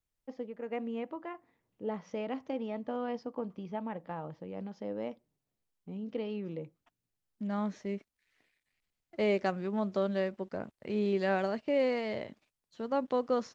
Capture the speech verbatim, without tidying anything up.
Eso, yo creo que en mi época las ceras tenían todo eso con tiza marcado, eso ya no se ve, es increíble. No, sí. Eh, cambió un montón la época. Y la verdad es que yo tampoco